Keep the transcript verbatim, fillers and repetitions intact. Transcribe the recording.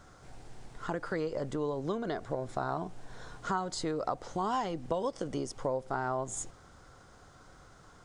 how to create a dual illuminant profile, how to apply both of these profiles